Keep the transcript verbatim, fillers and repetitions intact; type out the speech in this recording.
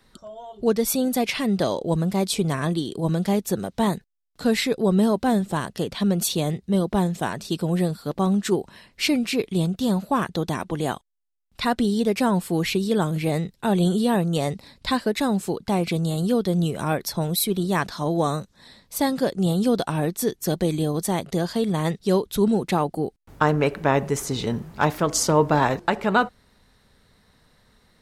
我的心在颤抖，我们该去哪里？我们该怎么办？可是我没有办法给他们钱，没有办法提供任何帮助，甚至连电话都打不了。塔比伊的丈夫是伊朗人。二零一二年，她和丈夫带着年幼的女儿从叙利亚逃亡，三个年幼的儿子则被留在德黑兰，由祖母照顾。I make bad decision. I felt so bad. I cannot